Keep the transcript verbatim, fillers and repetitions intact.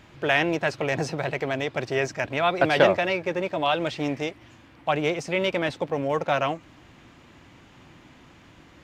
Plan नहीं था इसको लेने से पहले कि मैंने ये परचेज़ करनी है। आप अच्छा। इमेजिन करें कि कितनी कमाल मशीन थी, और ये इसलिए नहीं कि मैं इसको प्रमोट कर रहा हूँ,